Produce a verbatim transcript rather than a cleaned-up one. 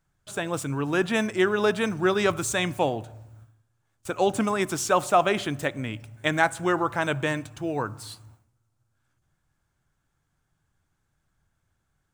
saying, listen, religion, irreligion, really of the same fold. He said ultimately it's a self-salvation technique, and that's where we're kind of bent towards.